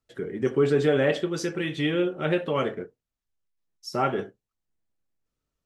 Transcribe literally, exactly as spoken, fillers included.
E depois da dialética você aprendia a retórica, sabe?